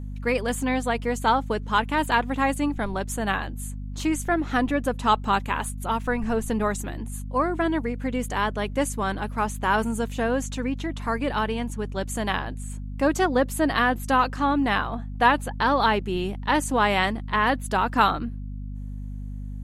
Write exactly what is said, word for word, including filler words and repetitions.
Great listeners like yourself with podcast advertising from Libsyn Ads. Choose from hundreds of top podcasts offering host endorsements, or run a reproduced ad like this one across thousands of shows to reach your target audience with Libsyn Ads. Go to libsyn ads dot com now. That's L I B S Y N ads dot com.